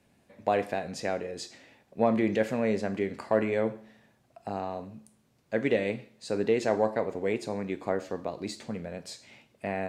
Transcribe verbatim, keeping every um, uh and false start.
body fat and see how it is. What I'm doing differently is I'm doing cardio um, every day. So the days I work out with weights, I only do cardio for about at least twenty minutes. And